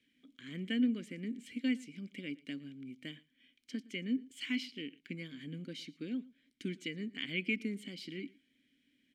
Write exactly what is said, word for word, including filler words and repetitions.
안다는 것에는 세 가지 형태가 있다고 합니다. 첫째는 사실을 그냥 아는 것이고요. 둘째는 알게 된 사실을